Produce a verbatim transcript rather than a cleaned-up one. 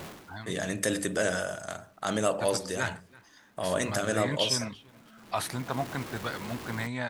فاهم. يعني انت اللي تبقى عاملها بقصد تفزلك، يعني. اه، انت ما عاملها تبينش بقصد. ان اصل انت ممكن تبقى، ممكن هي